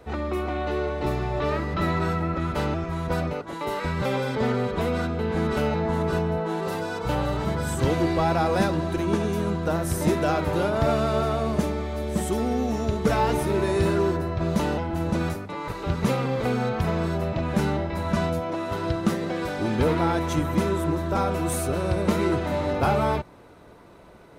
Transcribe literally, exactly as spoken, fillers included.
Sou do paralelo trinta, cidadão sul-brasileiro. O meu nativismo tá no sangue, tá na